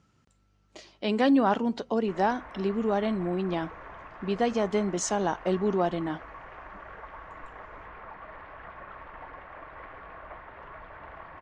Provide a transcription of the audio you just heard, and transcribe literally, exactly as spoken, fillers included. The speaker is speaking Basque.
Engainu arrunt hori da liburuaren muina, bidaia den bezala helburuarena.